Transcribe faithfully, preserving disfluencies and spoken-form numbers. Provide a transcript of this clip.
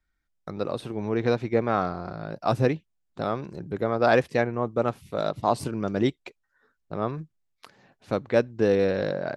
عند القصر الجمهوري كده في جامع اثري. تمام. الجامع ده عرفت يعني ان هو اتبنى في في عصر المماليك. تمام. فبجد